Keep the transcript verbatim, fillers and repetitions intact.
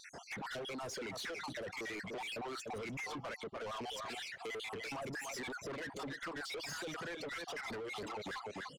hay una selección para que podamos escoger bien, para que podamos tomar decisiones correctas. Yo creo que eso es el reto, el reto que debe ser como